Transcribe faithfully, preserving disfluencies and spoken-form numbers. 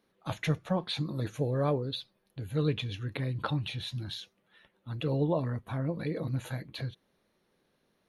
After approximately four hours, the villagers regain consciousness, and all are apparently unaffected.